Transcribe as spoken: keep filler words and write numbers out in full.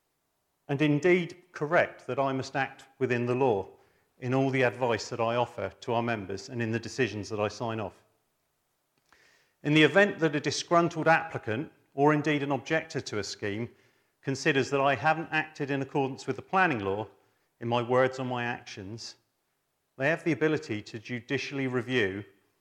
and indeed correct that I must act within the law in all the advice that I offer to our members and in the decisions that I sign off. In the event that a disgruntled applicant, or indeed an objector to a scheme, considers that I haven't acted in accordance with the planning law in my words or my actions, they have the ability to judicially review